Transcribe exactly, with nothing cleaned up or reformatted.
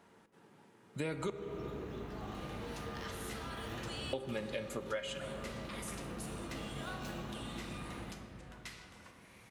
They're good movement and progression.